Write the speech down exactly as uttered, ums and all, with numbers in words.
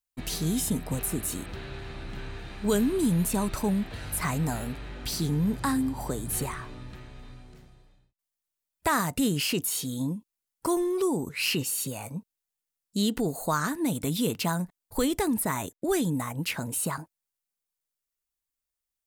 提醒过自己，文明交通才能平安回家。大地是晴，公路是弦，一部华美的乐章回荡在渭南城乡。